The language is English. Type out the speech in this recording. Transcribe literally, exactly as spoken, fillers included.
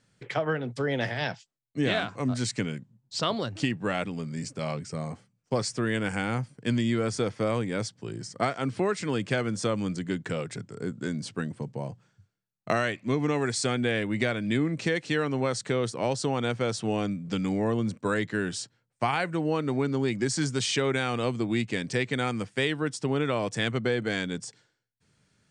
covering in three and a half. Yeah, yeah. I'm just gonna Sumlin. keep rattling these dogs off. Plus three and a half in the U S F L. Yes, please. I, unfortunately, Kevin Sumlin's a good coach at the, in spring football. All right, moving over to Sunday. We got a noon kick here on the West Coast. Also on F S one, the New Orleans Breakers, five to one to win the league. This is the showdown of the weekend, taking on the favorites to win it all, Tampa Bay Bandits.